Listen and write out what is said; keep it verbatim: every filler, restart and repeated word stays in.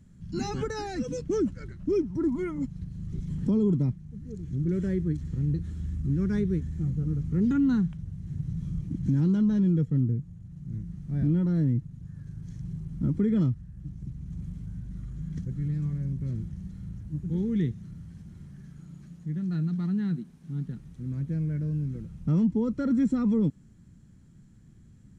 call കൊടുത്താ മുമ്പിലോട്ടായി പോയി front മുന്നോട്ടായി പോയി ഫ്രണ്ട് അണ്ണാ ഞാൻ തണ്ടാ നിന്റെ ഫ്രണ്ട് എന്നടാ നീ പിടിക്കണോ പോവൂലേ ഇടണ്ട എന്നാ പറഞ്ഞാ മതി മാറ്റാം മാറ്റാനുള്ള ഇടമൊന്നും ഇല്ലല്ലോ അവൻ പോത്തിറച്ചി സാപ്പിടും